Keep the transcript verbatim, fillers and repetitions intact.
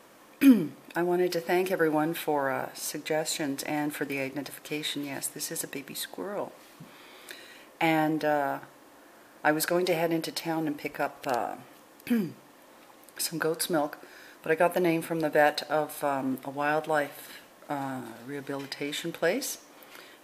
I wanted to thank everyone for uh, suggestions and for the identification. Yes, this is a baby squirrel. And uh, I was going to head into town and pick up uh, some goat's milk, but I got the name from the vet of um, a wildlife uh, rehabilitation place.